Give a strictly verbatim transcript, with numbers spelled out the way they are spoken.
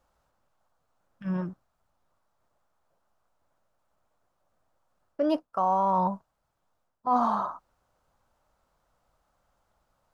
음, 그니까. 아,